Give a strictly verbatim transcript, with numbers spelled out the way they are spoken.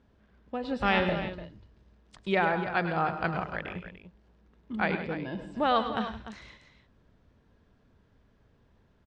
What just happened? I'm, yeah, yeah, I'm, I'm not. I'm not ready. I'm not ready. Oh I, goodness. I, well. Uh,